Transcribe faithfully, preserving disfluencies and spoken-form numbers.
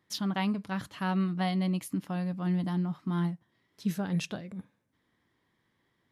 schon reingebracht haben, weil in der nächsten Folge wollen wir dann nochmal tiefer einsteigen.